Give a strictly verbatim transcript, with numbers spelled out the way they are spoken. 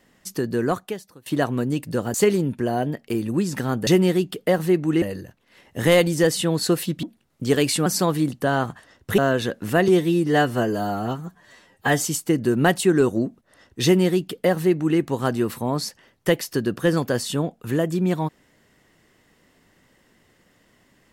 de l'Orchestre Philharmonique de Racine, Céline Plane et Louise Grindel. Générique Hervé Boulet. Réalisation Sophie Pi. Direction Vincent Villetard. Prise Valérie Lavalard. Assisté de Mathieu Leroux. Générique Hervé Boulet pour Radio France. Texte de présentation Vladimir An.